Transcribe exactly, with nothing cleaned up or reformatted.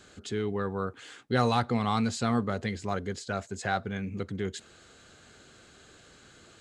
too, where we're, we got a lot going on this summer, but I think it's a lot of good stuff that's happening. Looking to